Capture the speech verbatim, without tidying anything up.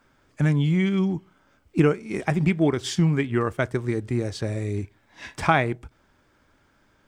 And then you, you know, I think people would assume that you're effectively a D S A type.